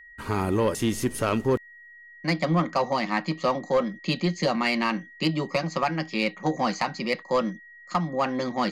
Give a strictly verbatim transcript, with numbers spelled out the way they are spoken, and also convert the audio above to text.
ห้าร้อยสี่สิบสามคนในจำนวนเก้าร้อยห้าสิบสองคนที่ติดเชื้อใหม่นั้นติดอยู่แขวงสวรรณเขตหกร้อยสามสิบเอ็ดคนคำมวลหนึ่งร้อย